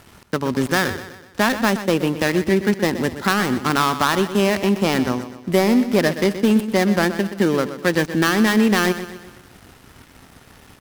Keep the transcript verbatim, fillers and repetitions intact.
Dessert. Start by saving thirty-three percent with Prime on all body care and candles. Then get a fifteen stem bunch of tulips for just nine ninety-nine.